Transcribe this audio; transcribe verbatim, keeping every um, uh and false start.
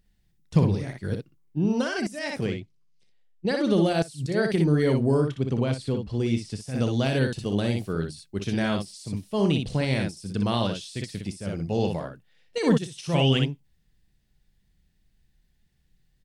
totally accurate. Not exactly. Nevertheless, Derek and Maria worked with the Westfield police to send a letter to the Langfords, which announced some phony plans to demolish six fifty-seven Boulevard. They were just trolling.